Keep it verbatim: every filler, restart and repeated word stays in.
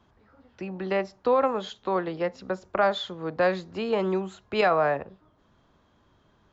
ты блядь тормоз что ли я тебя спрашиваю дожди я не успела